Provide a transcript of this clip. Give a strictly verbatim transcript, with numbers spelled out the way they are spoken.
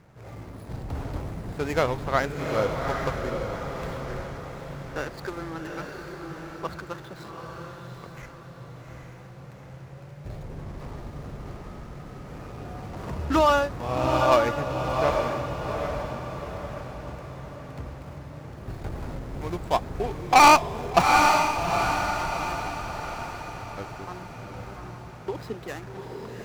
Ist egal, Hauptsache eins und drei. Hauptsache gewinnen. Ja, jetzt gewinnen wir nicht mehr. Was gesagt hast. LOL! Wow, ich hätte es geschafft. Und du fahr. Oh! Ah! Alles gut. Wo sind die eigentlich?